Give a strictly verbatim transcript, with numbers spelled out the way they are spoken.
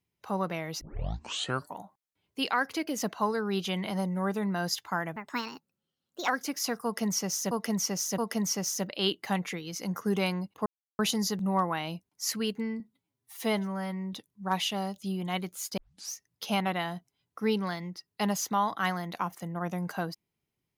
Polar bears. Circle. The Arctic is a polar region in the northernmost part of our planet. The Arctic Circle consists of, consists of, consists of eight countries, including portions of Norway, Sweden, Finland, Russia, the United States, Canada, Greenland, and a small island off the northern coast.